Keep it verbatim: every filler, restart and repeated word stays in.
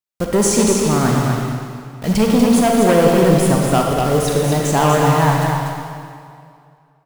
But this he declined, and taking himself away, hid himself about the place for the next hour and a half.